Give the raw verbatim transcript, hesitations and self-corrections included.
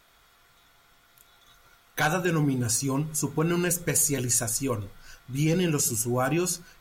Cada denominación supone una especialización, bien en los usuarios